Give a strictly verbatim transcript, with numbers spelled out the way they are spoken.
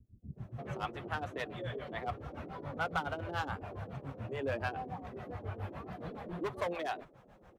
สามสิบห้าเซนนะครับหน้าตาด้านหน้านี่เลยฮะรูปทรงเนี่ย